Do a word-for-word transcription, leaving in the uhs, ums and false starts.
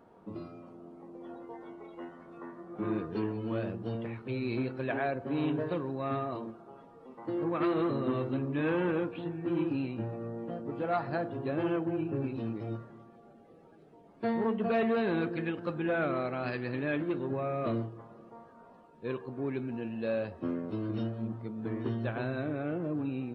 وتحقيق العارفين ثروة وعاض النفس اللي وجراحها تداوي. ورد بالك للقبلة راه الهلال يضوى، القبول من الله نكمل الدعاوي.